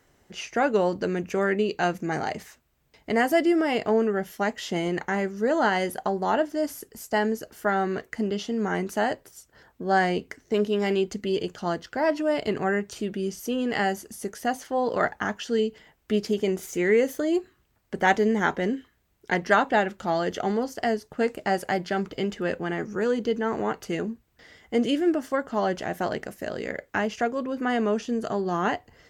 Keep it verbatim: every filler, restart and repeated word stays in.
struggled the majority of my life. And as I do my own reflection, I realize a lot of this stems from conditioned mindsets, like thinking I need to be a college graduate in order to be seen as successful or actually be taken seriously. But that didn't happen. I dropped out of college almost as quick as I jumped into it when I really did not want to. And even before college, I felt like a failure. I struggled with my emotions a lot,